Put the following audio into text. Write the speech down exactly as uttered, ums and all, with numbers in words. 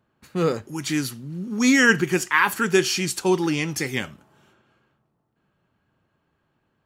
Which is weird, because after this, she's totally into him.